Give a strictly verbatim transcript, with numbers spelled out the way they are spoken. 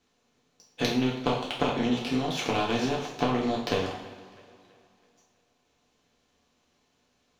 Elle ne porte pas uniquement sur la réserve parlementaire.